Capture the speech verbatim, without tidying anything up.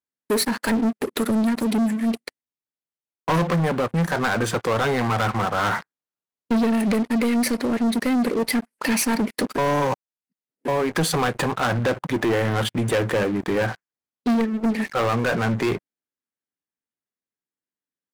susahkan untuk turunnya atau gimana gitu. Oh, penyebabnya karena ada satu orang yang marah-marah. Iya, dan ada yang satu orang juga yang berucap kasar gitu kan. Oh, oh itu semacam adab gitu ya yang harus dijaga gitu ya. Iya benar. Kalau enggak nanti